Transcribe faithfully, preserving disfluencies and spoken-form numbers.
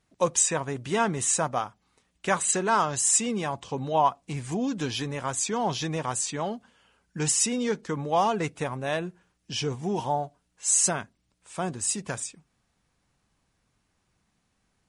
Observez bien mes sabbats, car c'est là un signe entre moi et vous de génération en génération, le signe que moi, l'Éternel, je vous rends saint. Fin de citation.